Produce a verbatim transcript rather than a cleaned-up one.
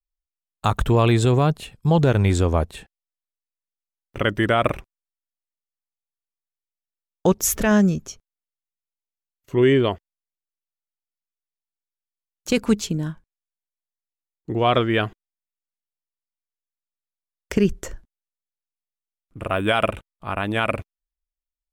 Aktualizovať, modernizovať. Retirar. Odstrániť. Fluido. Tekutina. Guardia. Kryt. Rayar, arañar.